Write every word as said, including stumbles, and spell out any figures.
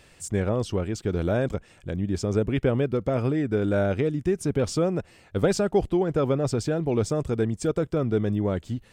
itinérance ou à risque de l'être. La Nuit des sans-abri permet de parler de la réalité de ces personnes. Vincent Courteau, intervenant social pour le Centre d'amitié autochtone de Maniwaki,